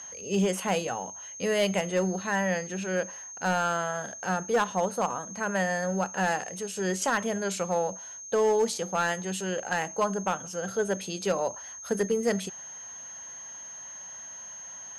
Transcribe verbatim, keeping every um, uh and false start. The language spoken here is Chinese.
一些菜肴，因为感觉武汉人就是呃呃比较豪爽，他们晚呃就是夏天的时候都喜欢就是哎、呃、光着膀子喝着啤酒，喝着冰镇啤。